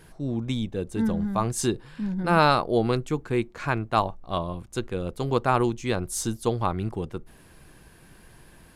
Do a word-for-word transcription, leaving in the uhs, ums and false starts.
互利的这种方式，嗯嗯、那我们就可以看到，呃，这个中国大陆居然吃中华民国的